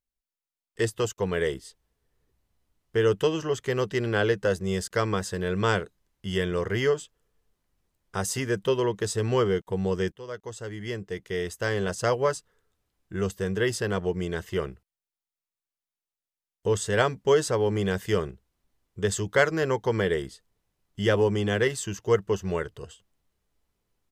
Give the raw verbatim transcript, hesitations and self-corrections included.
Estos comeréis. Pero todos los que no tienen aletas ni escamas en el mar y en los ríos, así de todo lo que se mueve como de toda cosa viviente que está en las aguas, los tendréis en abominación. Os serán pues abominación, de su carne no comeréis, y abominaréis sus cuerpos muertos.